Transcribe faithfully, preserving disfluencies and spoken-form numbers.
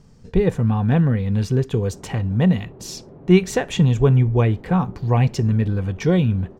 appear from our memory in as little as ten minutes. The exception is when you wake up right in the middle of a dream.